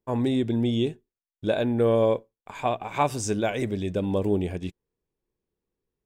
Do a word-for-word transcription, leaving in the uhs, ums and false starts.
مية بالمية لأنه حافظ اللعيبة اللي دمروني هديك